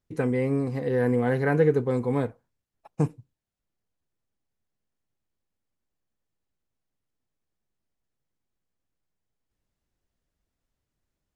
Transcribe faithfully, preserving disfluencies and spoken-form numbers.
y también eh, animales grandes que te pueden comer.